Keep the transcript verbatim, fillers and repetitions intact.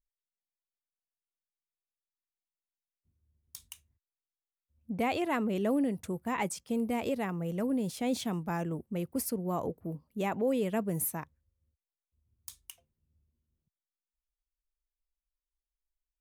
Da'ira mai launin toka a jikin da'ira mai launin shanshan-balo mai kusurwa uku ya ɓoye rabinsa.